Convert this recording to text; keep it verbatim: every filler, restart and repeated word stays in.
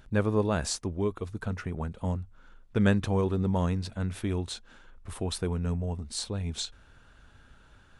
Nevertheless, the work of the country went on. The men toiled in the mines and fields. Perforce they were no more than slaves.